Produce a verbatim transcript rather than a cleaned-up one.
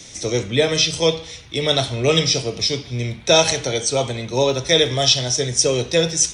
להסתובב בלי המשיכות. אם אנחנו לא נמשוך ופשוט נמתח את הרצועה ונגרור את הכלב, מה שנעשה ניצור יותר תסכול.